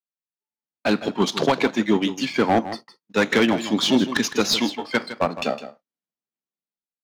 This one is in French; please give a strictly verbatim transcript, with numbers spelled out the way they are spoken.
Elle propose trois catégories différentes d'accueil en fonction des prestations offertes par le cadre.